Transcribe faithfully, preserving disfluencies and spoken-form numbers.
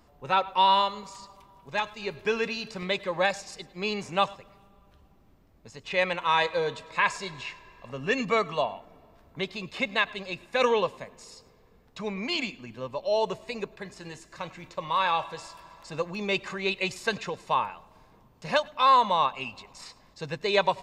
Without arms, without the ability to make arrests, it means nothing. Mister Chairman, I urge passage of the Lindbergh Law, making kidnapping a federal offense, to immediately deliver all the fingerprints in this country to my office so that we may create a central file to help arm our agents so that they have a